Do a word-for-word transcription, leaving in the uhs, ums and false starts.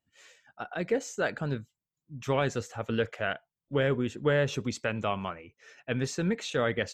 I guess that kind of drives us to have a look at where we where should we spend our money, and there's a mixture, I guess,